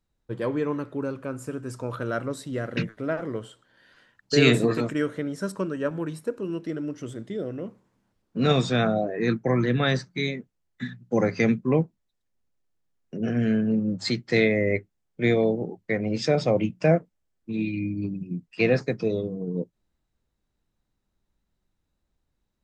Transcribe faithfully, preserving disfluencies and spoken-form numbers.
ya hubiera una cura al cáncer, descongelarlos y arreglarlos. Sí, Pero si o te sea, criogenizas cuando ya moriste, pues no tiene mucho sentido, ¿no? no, o sea, el problema es que, por ejemplo, mm, si te criogenizas ahorita y quieres que te